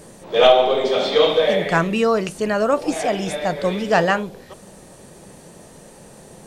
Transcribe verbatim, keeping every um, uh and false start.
de la autorización de... En cambio, el senador oficialista Tommy Galán